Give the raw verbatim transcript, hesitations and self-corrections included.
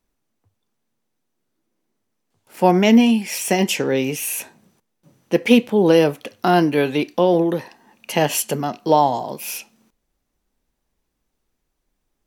For many centuries, the people lived under the Old Testament laws.